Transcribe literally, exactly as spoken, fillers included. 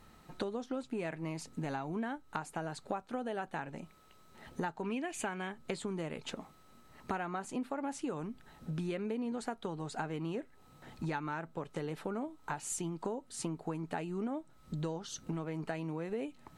todos los viernes de la una hasta las cuatro de la tarde. La comida sana es un derecho. Para más información, bienvenidos a todos a venir, llamar por teléfono a cinco cinco uno, dos nueve nueve,